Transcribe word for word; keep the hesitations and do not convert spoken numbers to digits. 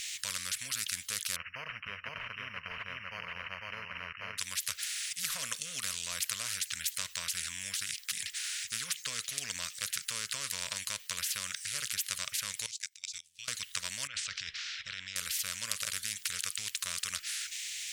paljon myös musiikin tekijät, varsinkin ehkä viime vuosien puolella tuommoista ihan uudenlaista lähestymistapaa siihen musiikkiin. Ja just toi kulma, että toi Toivoa on kappale, se on herkistävä, se on koskettava, se on vaikuttava monessakin eri mielessä ja monelta eri vinkkeliltä tutkailtuna.